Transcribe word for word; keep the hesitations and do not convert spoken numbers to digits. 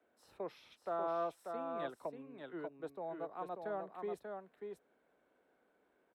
första, första singel kom, kom ut bestående av Anna Törnqvist,